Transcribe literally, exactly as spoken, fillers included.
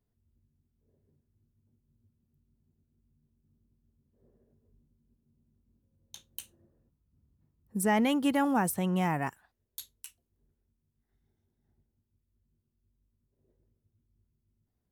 Zanen gidan wasan yara.